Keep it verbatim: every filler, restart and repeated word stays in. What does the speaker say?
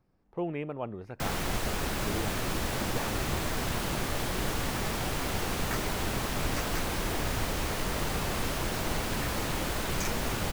พรุ่งนี้มันวันหยุดราชการ